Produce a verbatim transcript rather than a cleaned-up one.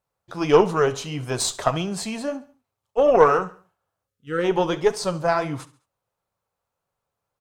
overachieve this coming season, or you're able to get some value